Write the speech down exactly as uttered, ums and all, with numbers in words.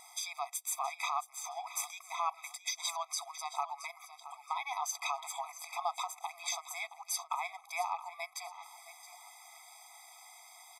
jeweils zwei Karten vor uns liegen haben, stehen wir zu unseren Argumenten. Und meine erste Karte, Freunde, die kann man fast eigentlich schon sehr gut zu einem der Argumente